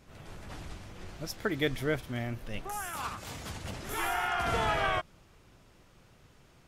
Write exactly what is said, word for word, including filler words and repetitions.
That's pretty good drift, man. Thanks.